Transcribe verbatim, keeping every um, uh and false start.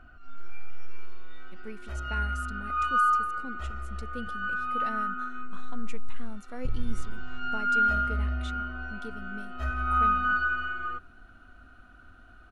A briefless barrister might twist his conscience into thinking that he could earn a hundred pounds very easily by doing a good action and giving me, a criminal,